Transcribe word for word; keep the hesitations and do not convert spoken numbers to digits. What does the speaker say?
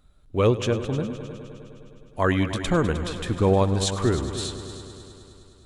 Well, gentlemen, are you determined to go on this cruise?